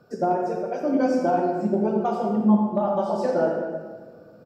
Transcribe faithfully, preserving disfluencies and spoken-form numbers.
cidade, através da universidade, desenvolver a educação na, na, na sociedade.